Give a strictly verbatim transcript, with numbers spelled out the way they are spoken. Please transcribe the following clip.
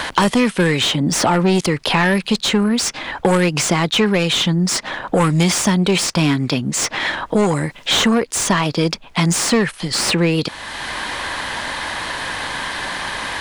Other versions are either caricatures or exaggerations or misunderstandings or short-sighted and surface reading.